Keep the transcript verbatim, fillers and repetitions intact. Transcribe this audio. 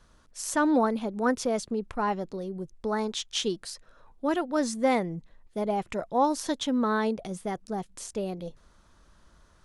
Someone had once asked me privately with blanched cheeks what it was then that after all such a mind as that left standing.